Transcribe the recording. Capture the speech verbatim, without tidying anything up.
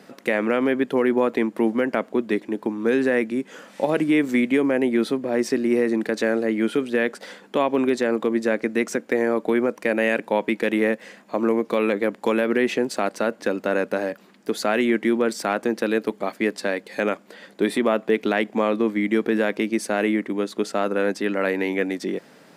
Camera में भी थोड़ी बहुत इम्प्रूवमेंट आपको देखने को मिल जाएगी। और ये वीडियो मैंने यूसुफ भाई से ली है जिनका चैनल है यूसुफ जैक्स, तो आप उनके चैनल को भी जाके देख सकते हैं। और कोई मत कहना यार कॉपी करी है, हम लोगों का कोलैबोरेशन साथ साथ चलता रहता है, तो सारे यूट्यूबर्स साथ में चलें तो काफ़ी अच्छा है, है ना। तो इसी बात पे एक लाइक मार दो वीडियो पे जाके कि सारे यूट्यूबर्स को साथ रहना चाहिए, लड़ाई नहीं करनी चाहिए।